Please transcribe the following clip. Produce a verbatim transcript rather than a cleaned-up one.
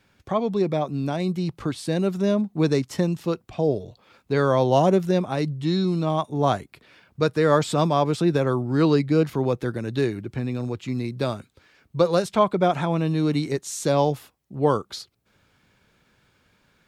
probably about ninety percent of them with a ten-foot pole. There are a lot of them I do not like, but there are some, obviously, that are really good for what they're going to do, depending on what you need done. But let's talk about how an annuity itself works.